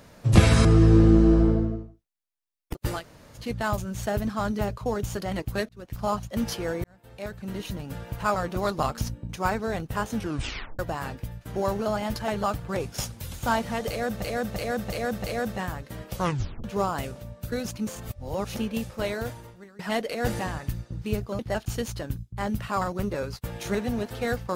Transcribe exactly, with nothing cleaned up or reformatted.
two thousand seven Honda Accord sedan equipped with cloth interior, air conditioning, power door locks, driver and passenger airbag, four-wheel anti-lock brakes, side head airbag, airbag, airbag, airbag, front drive, cruise control, C D player, rear head airbag, vehicle theft system, and power windows, driven with care for